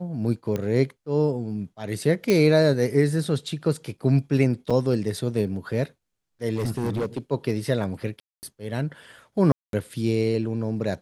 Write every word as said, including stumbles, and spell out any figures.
muy correcto. mm, Parecía que era de, es de esos chicos que cumplen todo el deseo de mujer, el Ujú. estereotipo que dice a la mujer que esperan, un hombre fiel, un hombre